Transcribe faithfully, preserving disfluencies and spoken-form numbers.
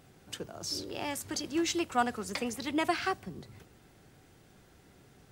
with us. Yes, but it usually chronicles the things that have never happened.